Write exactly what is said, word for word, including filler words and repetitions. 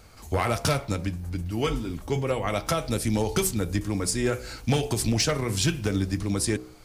وعلاقاتنا بالدول الكبرى وعلاقاتنا في مواقفنا الدبلوماسية موقف مشرف جدا للدبلوماسية.